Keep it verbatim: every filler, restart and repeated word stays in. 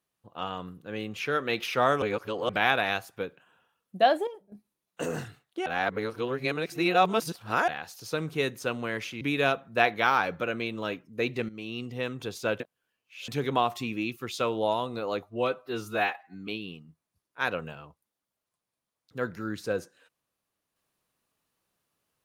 Um, I mean, sure, it makes Charlotte a badass, but does it? Yeah, Abigail gimmicks the almost badass to some kid somewhere. She beat up that guy, but I mean, like they demeaned him to such. She took him off T V for so long that, like, what does that mean? I don't know. Nerd Guru says,